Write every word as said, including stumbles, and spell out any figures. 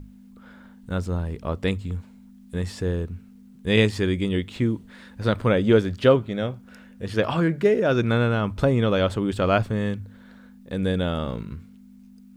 And I was like, oh, thank you. And they said, they said again, you're cute. That's why I pointed at you as a joke, you know. And she's like, oh, you're gay. I was like, no, no, no, I'm playing, you know. Like, also we started laughing, and then um,